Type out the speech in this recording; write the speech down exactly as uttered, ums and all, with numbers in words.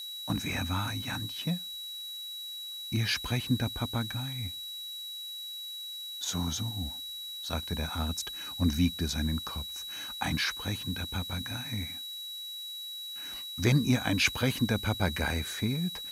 Und wer war Jantje? Ihr sprechender Papagei. So, so, sagte der Arzt und wiegte seinen Kopf. Ein sprechender Papagei. Wenn ihr ein sprechender Papagei fehlt,